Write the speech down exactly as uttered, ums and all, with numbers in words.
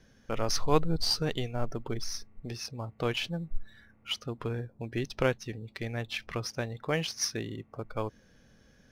расходуются, и надо быть весьма точным, чтобы убить противника, иначе просто они кончатся, и пока